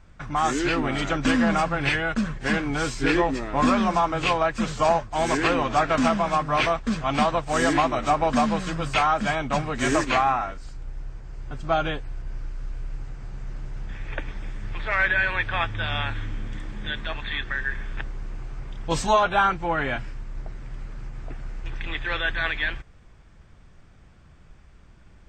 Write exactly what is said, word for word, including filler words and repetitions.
My shit, we need some chicken up in here, in this sizzle. Gorilla mom is Alexa salt on the pillow. Doctor Pepper, my brother, another for your mother. Double, double, super size, and don't forget the fries. That's about it. I'm sorry, I only caught uh, the double cheeseburger. We'll slow it down for you. Can you throw that down again?